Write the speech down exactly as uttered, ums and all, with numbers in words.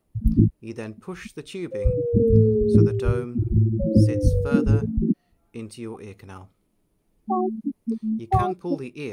You then push the tubing so the dome sits further into your ear canal. You can pull the ear